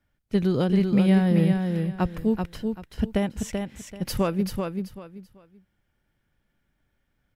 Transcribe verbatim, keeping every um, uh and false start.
Det lyder det lidt lyder mere, lidt mere øh, abrupt, abrupt på dansk. På dansk. Jeg tror, vi tror, vi tror, vi tror, vi